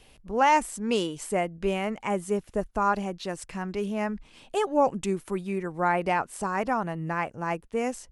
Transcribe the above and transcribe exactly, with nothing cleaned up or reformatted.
"Bless me," said Ben, as if the thought had just come to him. "It won't do for you to ride outside on a night like this.